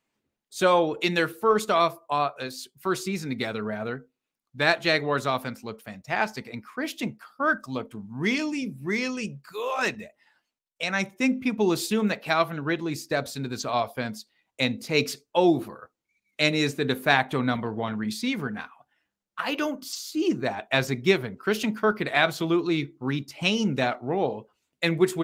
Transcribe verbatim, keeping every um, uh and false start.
So in their first off, uh, first season together, rather, that Jaguars offense looked fantastic, and Christian Kirk looked really, really good. And I think people assume that Calvin Ridley steps into this offense and takes over and is the de facto number one receiver now. I don't see that as a given. Christian Kirk could absolutely retain that role, and which would